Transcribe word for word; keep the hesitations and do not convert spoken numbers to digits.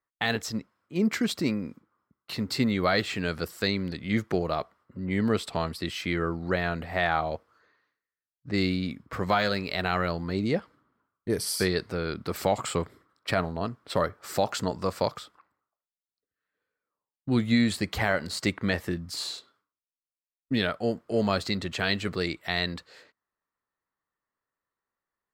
And it's an interesting continuation of a theme that you've brought up numerous times this year around how the prevailing N R L media, yes, be it the, the Fox or Channel nine, sorry, Fox, not the Fox, will use the carrot and stick methods, you know, al- almost interchangeably. And